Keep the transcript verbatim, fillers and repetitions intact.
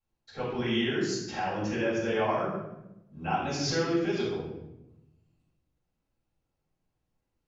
couple of years, talented as they are, not necessarily physical.